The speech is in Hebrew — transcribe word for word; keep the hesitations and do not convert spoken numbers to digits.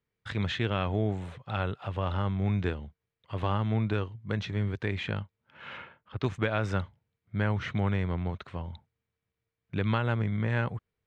עם השיר האהוב על אברהם מונדר. אברהם מונדר, בן שבעים ותשע, חטוף בעזה, מאה ושמונה יממות כבר. למעלה מ-מאה